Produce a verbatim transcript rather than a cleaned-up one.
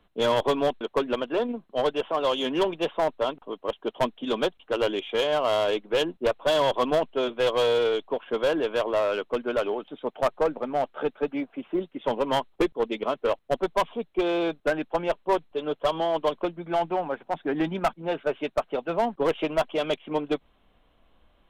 Et on remonte le col de la Madeleine, on redescend, alors il y a une longue descente, hein, presque trente kilomètres jusqu'à la Léchère, à Aiguebelle, et après on remonte vers euh, Courchevel et vers la, le col de la Lose. Ce sont trois cols vraiment très très difficiles qui sont vraiment faits pour des grimpeurs. On peut penser que dans les premières potes, et notamment dans le col du Glandon, moi je pense que Lenny Martinez va essayer de partir devant pour essayer de marquer un maximum de